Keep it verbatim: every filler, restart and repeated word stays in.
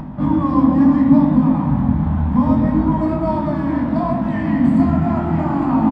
Con il numero nove, Tony Sanabria.